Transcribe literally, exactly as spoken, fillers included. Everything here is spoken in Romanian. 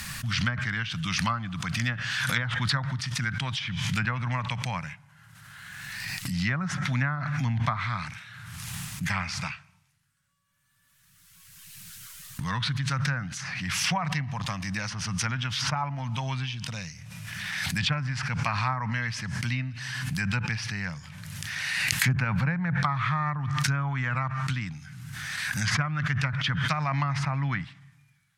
șmecherii ăștia, dușmanii după tine, îi ascuțeau cuțițele tot și dădeau drumul la topoare. El spunea în pahar, gazda. Vă rog să fiți atenți. E foarte important ideea asta, să înțelegeți Psalmul douăzeci și trei. Deci a zis că paharul meu este plin de dă peste el. Câtă vreme paharul tău era plin, înseamnă că te accepta la masa lui.